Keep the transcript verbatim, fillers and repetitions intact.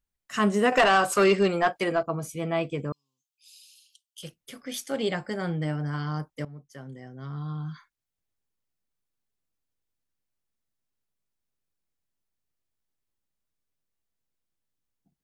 感じだからそういう風になってるのかもしれないけど、結局一人楽なんだよなーって思っちゃうんだよな。